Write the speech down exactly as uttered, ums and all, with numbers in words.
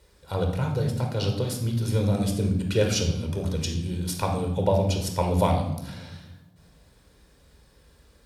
Ale prawda jest taka, że to jest mit związany z tym pierwszym punktem, czyli spam, obawą przed spamowaniem.